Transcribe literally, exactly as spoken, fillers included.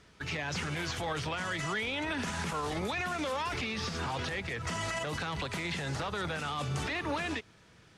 Cast for News four's Larry Green. For winter in the Rockies, I'll take it. No complications other than a bit windy.